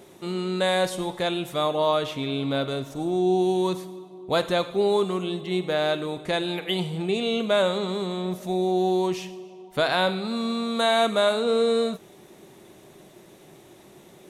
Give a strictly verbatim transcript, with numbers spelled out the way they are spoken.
الناس كالفراش المبثوث وتكون الجبال كالعهن المنفوش فأما من